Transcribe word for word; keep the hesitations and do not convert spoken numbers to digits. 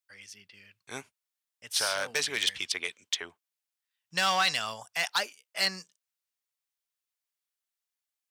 crazy, dude. Yeah. It's uh, so basically weird. Just Pizzagate two. No, I know. I, I and